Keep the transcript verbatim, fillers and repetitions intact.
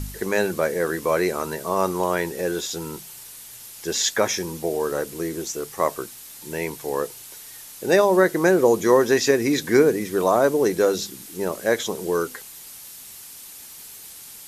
recommended by everybody on the online Edison discussion board, I believe is the proper name for it. And they all recommended old George. They said he's good, he's reliable, he does, you know, excellent work.